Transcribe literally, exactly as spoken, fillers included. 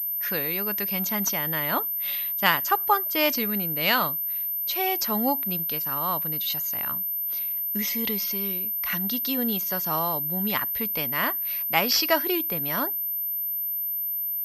쿨. 요것도 괜찮지 않아요? 자, 첫 번째 질문인데요. 최정옥 님께서 보내주셨어요. 으슬으슬 감기 기운이 있어서 몸이 아플 때나 날씨가 흐릴 때면